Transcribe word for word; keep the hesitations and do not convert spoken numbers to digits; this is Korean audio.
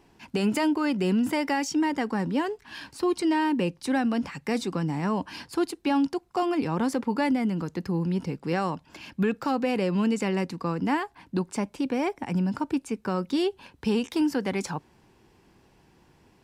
냉장고에 냄새가 심하다고 하면 소주나 맥주로 한번 닦아주거나요. 소주병 뚜껑을 열어서 보관하는 것도 도움이 되고요. 물컵에 레몬을 잘라두거나 녹차 티백 아니면 커피 찌꺼기, 베이킹소다를 접